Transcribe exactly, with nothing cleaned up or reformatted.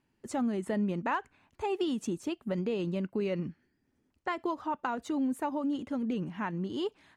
cho người dân miền Bắc thay vì chỉ trích vấn đề nhân quyền. Tại cuộc họp báo chung sau hội nghị thượng đỉnh Hàn Mỹ,